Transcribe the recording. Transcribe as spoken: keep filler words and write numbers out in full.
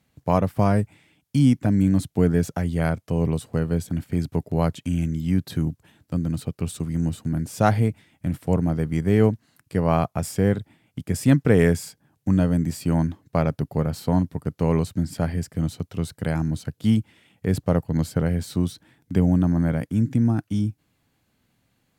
Spotify. Y también nos puedes hallar todos los jueves en Facebook Watch y en YouTube, donde nosotros subimos un mensaje en forma de video que va a ser y que siempre es una bendición para tu corazón, porque todos los mensajes que nosotros creamos aquí es para conocer a Jesús de una manera íntima y